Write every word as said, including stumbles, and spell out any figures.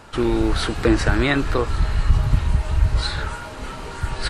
su, su pensamiento,